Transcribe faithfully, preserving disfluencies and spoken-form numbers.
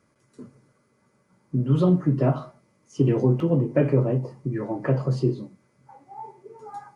Douze ans plus tard, c'est le retour des Packerettes durant quatre saisons.